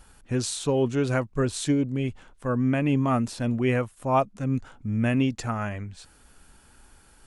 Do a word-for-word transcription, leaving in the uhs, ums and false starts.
His soldiers have pursued me for many months, and we have fought them many times.